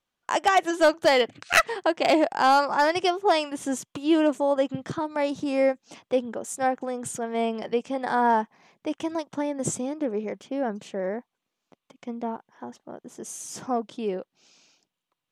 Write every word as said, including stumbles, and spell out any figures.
Uh, guys, I'm so excited. Okay, um, I'm gonna get playing. This is beautiful. They can come right here. They can go snorkeling, swimming. They can, uh, they can, like, play in the sand over here, too, I'm sure. They can dot houseboat. This is so cute.